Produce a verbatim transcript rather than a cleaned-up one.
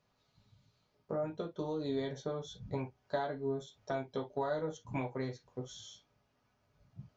Pronto tuvo diversos encargos, tanto cuadros como frescos.